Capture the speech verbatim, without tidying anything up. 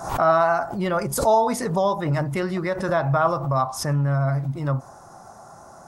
uh, you know, it's always evolving until you get to that ballot box and, uh, you know,